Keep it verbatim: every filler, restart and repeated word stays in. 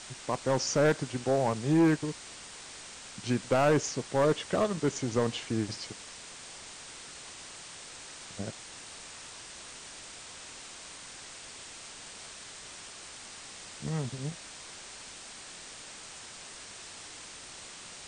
o papel certo de bom amigo, de dar esse suporte, cara, é uma decisão difícil. É. Uhum.